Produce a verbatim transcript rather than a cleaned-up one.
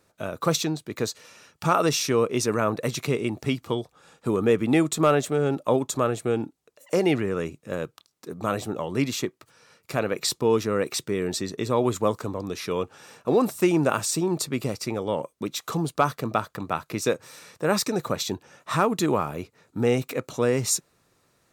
uh, questions, because part of this show is around educating people who are maybe new to management, old to management, any really uh, management or leadership kind of exposure or experience is, is always welcome on the show. And one theme that I seem to be getting a lot, which comes back and back and back, is that they're asking the question, how do I make a place